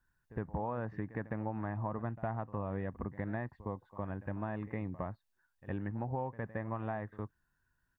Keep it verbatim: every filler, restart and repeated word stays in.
te puedo decir que tengo mejor ventaja todavía porque en Xbox con el tema del Game Pass, el mismo juego que tengo en la Xbox